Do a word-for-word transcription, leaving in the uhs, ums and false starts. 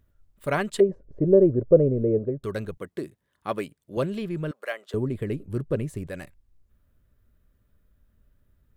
Franchise சில்லறை விற்பனை நிலையங்கள் தொடங்கப்பட்டு, அவை ஒன்லி விமல் பிராண்ட் ஜவுளிகளை விற்பனை செய்தன.